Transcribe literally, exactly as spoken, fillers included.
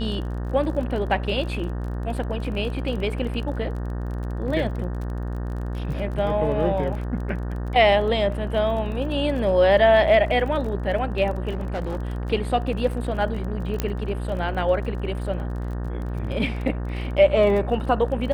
E quando o computador tá quente, consequentemente, tem vezes que ele fica o quê? Lento. Então... É, lento. Então, menino, era, era, era uma luta, era uma guerra com aquele computador. Porque ele só queria funcionar no, no dia que ele queria funcionar, na hora que ele queria funcionar. É, é, computador com vida